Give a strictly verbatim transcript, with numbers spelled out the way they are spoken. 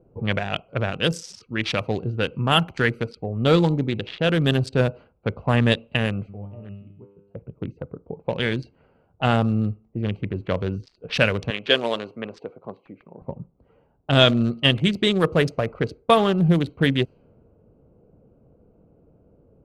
about, about this reshuffle is that Mark Dreyfus will no longer be the Shadow Minister for Climate and for Energy, with technically separate portfolios. Um, he's going to keep his job as Shadow Attorney General and as Minister for Constitutional Reform. Um, and he's being replaced by Chris Bowen, who was previously